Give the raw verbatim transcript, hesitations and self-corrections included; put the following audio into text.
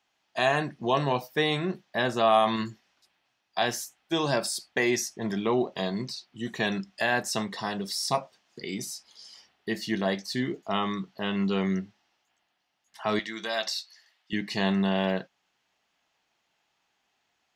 And one more thing, as um, I still have space in the low end, you can add some kind of sub bass if you like to. Um, and um, how you do that, you can uh,